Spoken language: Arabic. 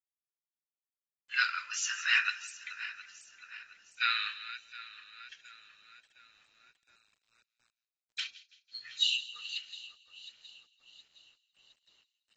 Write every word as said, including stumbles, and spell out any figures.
لا هو السفاح بس. ماشي.